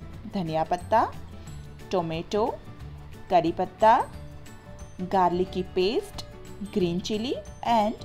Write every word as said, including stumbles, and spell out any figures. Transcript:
धनिया पत्ता, टोमेटो, करी पत्ता, garlic paste, green chili and